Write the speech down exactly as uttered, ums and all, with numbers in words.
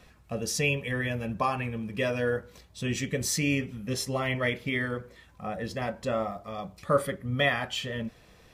uh, the same area and then bonding them together. So as you can see, this line right here uh, is not uh, a perfect match, and